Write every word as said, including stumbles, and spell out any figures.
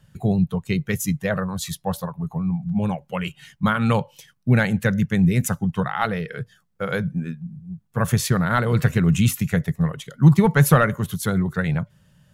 conto che i pezzi di terra non si spostano come con monopoli, ma hanno una interdipendenza culturale, eh, professionale, oltre che logistica e tecnologica. L'ultimo pezzo è la ricostruzione dell'Ucraina.